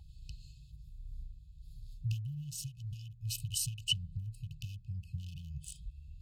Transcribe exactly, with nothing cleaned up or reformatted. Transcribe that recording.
The Google City dot is for searching, not for typing queries.